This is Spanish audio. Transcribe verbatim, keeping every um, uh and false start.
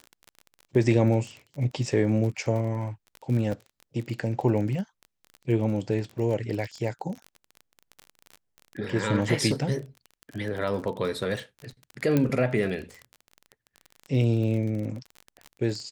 Pues digamos, aquí se ve mucha comida típica en Colombia, pero digamos, debes probar el ajiaco, que es una Ah, eso sopita. me, me han hablado un poco de eso. A ver, explícame rápidamente. Em, pues